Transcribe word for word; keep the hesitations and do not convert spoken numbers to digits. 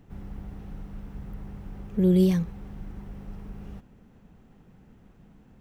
รู้หรือยัง